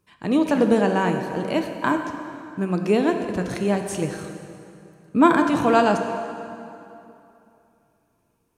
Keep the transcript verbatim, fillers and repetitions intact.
אני רוצה לדבר עלייך, על איך את ממגרת את הדחייה אצלך. מה את יכולה לעשות?